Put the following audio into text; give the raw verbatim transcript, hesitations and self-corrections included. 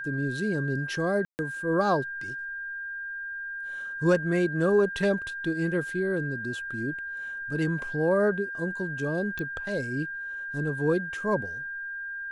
the museum in charge of Ferralti, who had made no attempt to interfere in the dispute, but implored Uncle John to pay and avoid trouble.